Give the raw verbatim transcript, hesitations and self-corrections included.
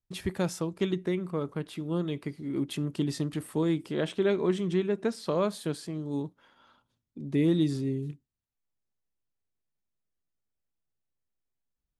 identificação que ele tem com a, com a T um, né? Que, que- o time que ele sempre foi. Que acho que ele, é- hoje em dia ele é até sócio, assim, o, deles e.